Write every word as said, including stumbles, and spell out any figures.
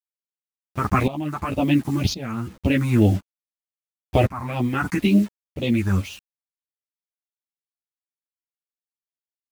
Per parlar amb el departament comercial, premi u. Per parlar amb màrqueting, premi dos.